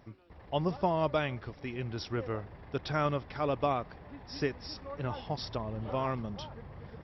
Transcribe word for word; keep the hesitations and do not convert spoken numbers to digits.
On the far bank of the Indus River, the town of Kalabagh sits in a hostile environment.